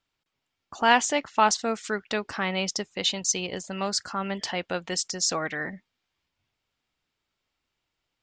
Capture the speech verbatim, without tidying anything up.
Classic phosphofructokinase deficiency is the most common type of this disorder.